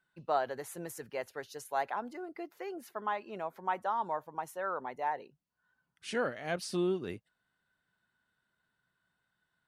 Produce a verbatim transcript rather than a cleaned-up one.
bud, the submissive gets, where it's just like, I'm doing good things for my, you know, for my dom or for my Sarah or my daddy. Sure, absolutely.